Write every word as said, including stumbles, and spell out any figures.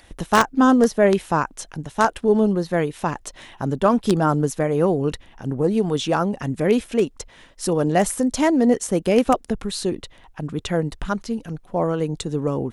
The fat man was very fat, and the fat woman was very fat, and the donkey man was very old, and William was young and very fleet. So in less than ten minutes they gave up the pursuit and returned panting and quarrelling to the road.